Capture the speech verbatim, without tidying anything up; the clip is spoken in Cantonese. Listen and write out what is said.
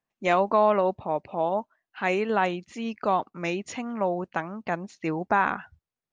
有個老婆婆喺荔枝角美清路等緊小巴